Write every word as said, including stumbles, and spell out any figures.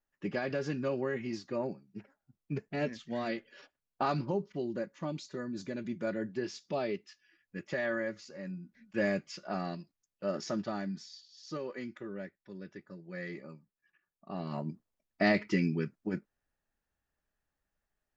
The guy doesn't know where he's going. That's why I'm hopeful that Trump's term is going to be better despite the tariffs and that um, uh, sometimes so incorrect political way of um, acting with, with